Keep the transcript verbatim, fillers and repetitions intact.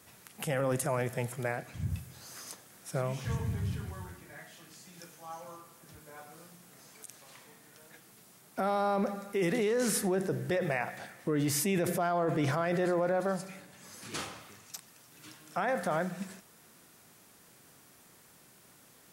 can't really tell anything from that. So. Can you show a picture where we can actually see the flower in the bathroom? Um, it is with the bitmap, where you see the flower behind it or whatever. I have time.